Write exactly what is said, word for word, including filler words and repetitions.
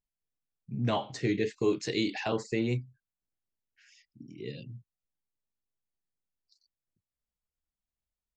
not too difficult to eat healthy. Yeah.